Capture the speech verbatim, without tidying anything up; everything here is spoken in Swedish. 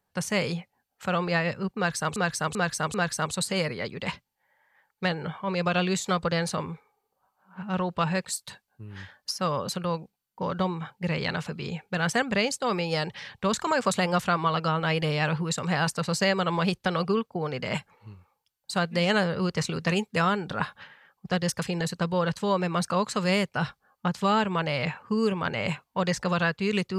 sig. För om jag är uppmärksam, uppmärksam, uppmärksam, uppmärksam så ser jag ju det. Men om jag bara lyssnar på den som ropar högst mm. så, så då går de grejerna förbi. Men sen brainstormingen, då ska man ju få slänga fram alla galna idéer och hur som helst. Och så ser man om man hittar någon guldkorn i det. Mm. Så att det ena utesluter inte det andra. Utan det ska finnas utav båda två. Men man ska också veta att var man är, hur man är. Och det ska vara tydligt